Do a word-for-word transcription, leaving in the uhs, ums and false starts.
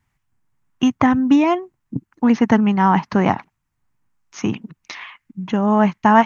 Y también hubiese terminado de estudiar. Sí, yo estaba